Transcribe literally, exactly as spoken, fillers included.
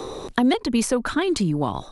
I meant to be so kind to you all.